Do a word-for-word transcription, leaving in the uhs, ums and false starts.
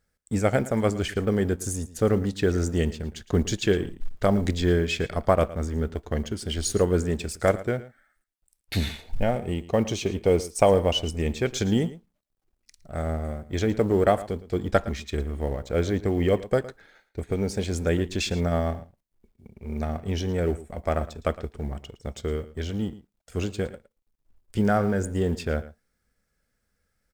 I zachęcam Was do świadomej decyzji, co robicie ze zdjęciem. Czy kończycie tam, gdzie się aparat, nazwijmy to, kończy, w sensie surowe zdjęcie z karty, nie? I kończy się i to jest całe Wasze zdjęcie, czyli e, jeżeli to był RAW, to, to i tak musicie je wywołać, a jeżeli to był J P E G, to w pewnym sensie zdajecie się na, na inżynierów w aparacie, tak to tłumaczę. Znaczy, jeżeli tworzycie finalne zdjęcie